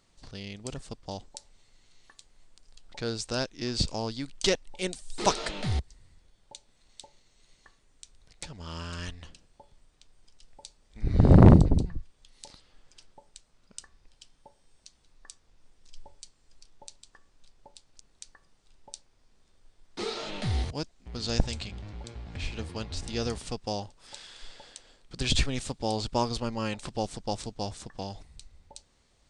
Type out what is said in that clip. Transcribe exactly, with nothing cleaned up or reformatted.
playing with a football. Because that is all you get in fuck. Come on. What was I thinking? I should have went to the other football. But there's too many footballs. It boggles my mind. Football, football, football, football.